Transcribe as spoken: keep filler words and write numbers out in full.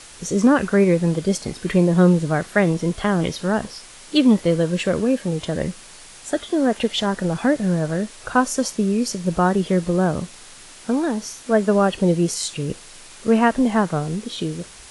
This is not greater than the distance between the homes of our friends in town is for us, even if they live a short way from each other. Such an electric shock in the heart, however, costs us the use of the body here below, unless, like the watchman of East Street, we happen to have on the shoe